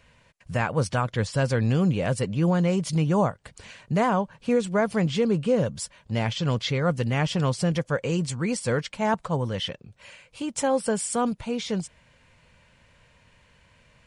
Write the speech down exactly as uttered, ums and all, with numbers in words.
That was Doctor Cesar Nunez at U N AIDS New York. Now, here's Reverend Jimmy Gibbs, National Chair of the National Center for AIDS Research C A B Coalition. He tells us some patients